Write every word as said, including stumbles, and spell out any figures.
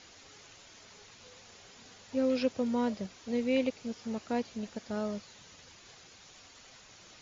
Я уже помада, на велике на самокате не каталась.